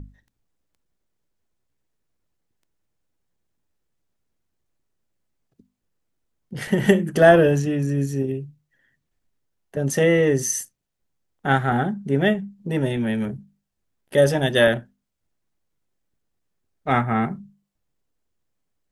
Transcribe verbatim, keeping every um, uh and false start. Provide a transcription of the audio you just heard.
Claro, sí, sí, sí. Entonces, ajá, dime, dime, dime, dime. ¿Qué hacen allá? Ajá.